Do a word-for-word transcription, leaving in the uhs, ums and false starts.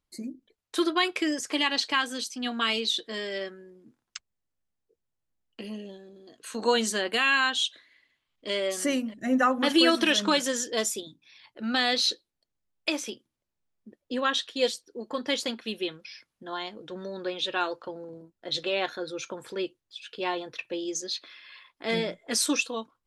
Sim. Tudo bem que se calhar as casas tinham mais hum, hum, fogões a gás, hum, Sim, ainda há algumas havia coisas outras ainda. coisas assim, mas é assim, eu acho que este, o contexto em que vivemos, não é? Do mundo em geral, com as guerras, os conflitos que há entre países, uh, Sim. assustam